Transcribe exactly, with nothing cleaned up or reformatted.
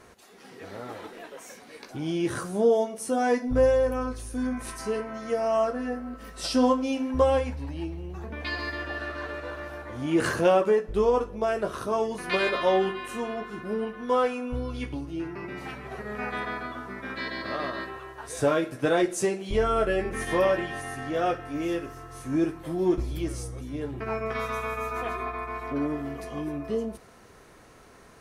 Ich wohne seit mehr als fünfzehn Jahren schon in Meidling. Ich habe dort mein Haus, mein Auto und mein Liebling. Seit dreizehn Jahren fahr ich Fiaker für Touristen. Und in den